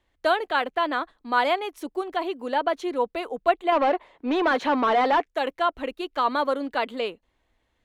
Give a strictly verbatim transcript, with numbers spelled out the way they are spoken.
तण काढताना माळ्याने चुकून काही गुलाबाची रोपे उपटल्यावर मी माझ्या माळ्याला तडकाफडकी कामावरून काढले.